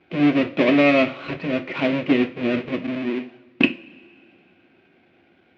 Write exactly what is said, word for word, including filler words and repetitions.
Euro Dollar hatte er kein Geld mehr im Portemonnaie.